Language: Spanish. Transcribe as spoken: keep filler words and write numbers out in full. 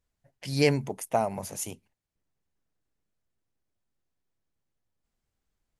Tiempo que estábamos así.